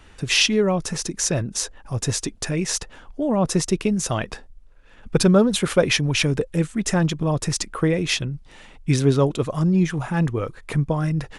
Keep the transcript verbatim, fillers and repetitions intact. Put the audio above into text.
of sheer artistic sense, artistic taste, or artistic insight. But a moment's reflection will show that every tangible artistic creation is the result of unusual handwork combined